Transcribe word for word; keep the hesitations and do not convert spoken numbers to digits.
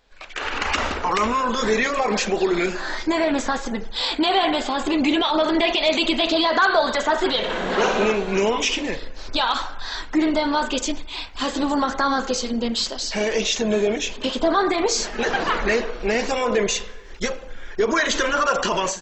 Ablamın orada veriyorlarmış bu kulübü. Ne vermesi Hasibim? Ne vermesi Hasibim? Gülümü anladım derken evdeki Zekeriya'dan da olacağız Hasibim. Ne, ne olmuş ki ne? Ya Gülümden vazgeçin, Hasib'i vurmaktan vazgeçelim demişler. He, eniştem ne demiş? Peki tamam demiş. Ne, ne, neye tamam demiş? Ya, ya bu eniştem ne kadar tabansız.